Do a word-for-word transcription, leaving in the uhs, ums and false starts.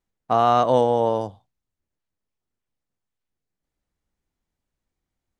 아, 어,